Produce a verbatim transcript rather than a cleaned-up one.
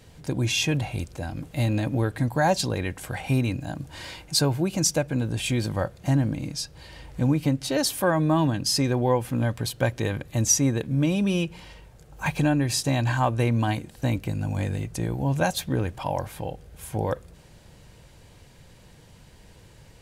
that we should hate them and that we're congratulated for hating them. And so if we can step into the shoes of our enemies and we can just for a moment see the world from their perspective and see that maybe I can understand how they might think in the way they do, well, that's really powerful for